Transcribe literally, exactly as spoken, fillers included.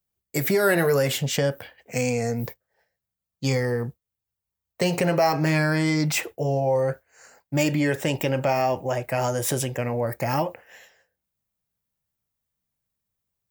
if you're in a relationship and you're thinking about marriage, or maybe you're thinking about like, oh, this isn't going to work out,